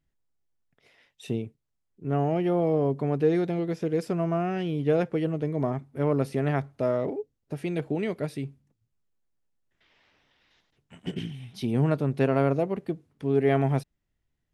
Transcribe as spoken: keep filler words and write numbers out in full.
Sí. No, yo, como te digo, tengo que hacer eso nomás y ya después ya no tengo más evaluaciones hasta, uh, hasta fin de junio casi. Sí, es una tontera, la verdad, porque podríamos